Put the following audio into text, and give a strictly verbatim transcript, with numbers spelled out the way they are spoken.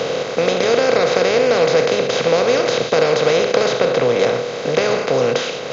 Millora referent als equips mòbils per als vehicles patrulla, deu punts.